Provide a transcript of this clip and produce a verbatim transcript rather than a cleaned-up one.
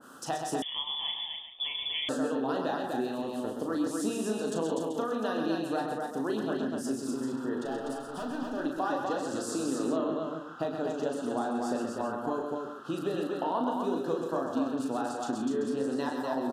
Texas middle linebacker for the Antelope for three seasons, a total of thirty-nine games, racked up three hundred sixty-three career tackles, one hundred thirty-five just as a senior alone. Head coach Justin Wiley said in part, quote, "He's been an on-the-field coach for our defense the last two years. He has a knack for